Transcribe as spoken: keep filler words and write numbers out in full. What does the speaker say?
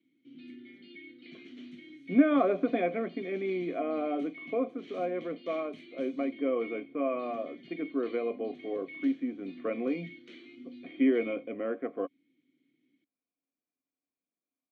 No, that's the thing. I've never seen any. Uh, the closest I ever thought I might go is I saw tickets were available for preseason friendly here in America for